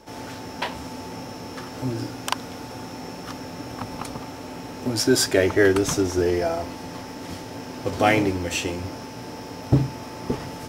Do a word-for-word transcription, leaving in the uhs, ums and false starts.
was this guy here. This is a uh, a binding machine.